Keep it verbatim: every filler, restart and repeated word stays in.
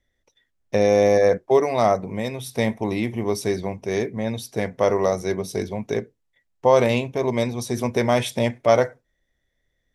É, por um lado, menos tempo livre vocês vão ter, menos tempo para o lazer vocês vão ter, porém, pelo menos vocês vão ter mais tempo para